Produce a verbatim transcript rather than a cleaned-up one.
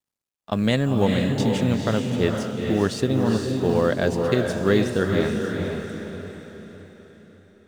A man and woman teaching in front of kids who were sitting on the floor as kids raised their hands.